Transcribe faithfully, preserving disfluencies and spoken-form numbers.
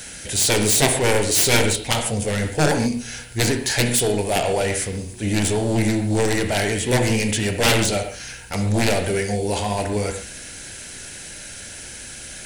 So the software as a service platform is very important because it takes all of that away from the user. All you worry about is logging into your browser, and we are doing all the hard work.